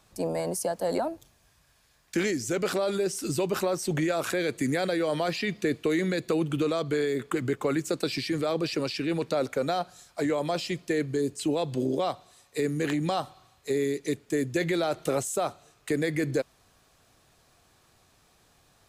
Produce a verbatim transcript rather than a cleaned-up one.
עם נשיאת העליון? תראי, זה בכלל, זו בכלל סוגיה אחרת. עניין היועמ"שית טועים טעות גדולה בקואליציית ה-שישים וארבע שמשאירים אותה על כנה. היועמ"שית בצורה ברורה מרימה את דגל ההתרסה כנגד